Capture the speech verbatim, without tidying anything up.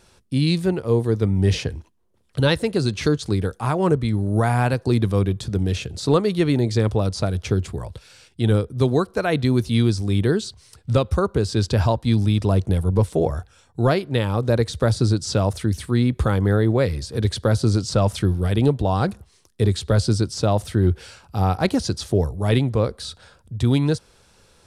even over the mission. And I think as a church leader, I want to be radically devoted to the mission. So let me give you an example outside of church world. You know, the work that I do with you as leaders, the purpose is to help you lead like never before. Right now, that expresses itself through three primary ways. It expresses itself through writing a blog. It expresses itself through, uh, I guess it's four, writing books, doing this